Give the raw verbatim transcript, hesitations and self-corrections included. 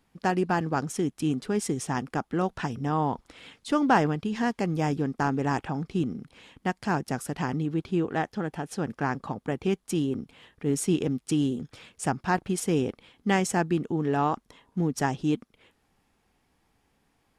ตาลิบันหวังสื่อจีนช่วยสื่อสารกับโลกภายนอกช่วงบ่ายวันที่ห้ากันยายนตามเวลาท้องถิ่นนักข่าวจากสถานีวิทยุและโทรทัศน์ส่วนกลางของประเทศจีนหรือ ซี เอ็ม จี สัมภาษณ์พิเศษนายซาบินอูลเลาะมูจาฮิด